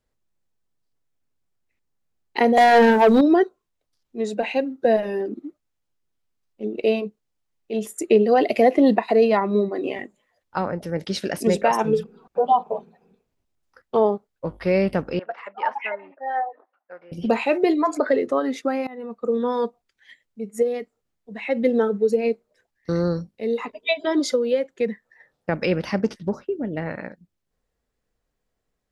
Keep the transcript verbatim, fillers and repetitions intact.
انا عموما مش بحب آه، الايه الس- اللي هو الاكلات البحريه عموما يعني. اه، انت مالكيش في مش الاسماك بقى مش اصلا؟ بحبها خالص. اه. اوكي، طب ايه بتحبي اصلا؟ قوليلي. بحب المطبخ الايطالي شويه يعني مكرونات، بيتزات، وبحب المخبوزات، امم. الحاجات اللي فيها نشويات كده. طب ايه بتحبي تطبخي ولا؟